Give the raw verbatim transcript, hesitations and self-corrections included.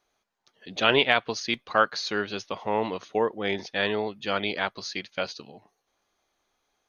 Johnny Appleseed Park serves as the home of Fort Wayne's annual Johnny Appleseed Festival.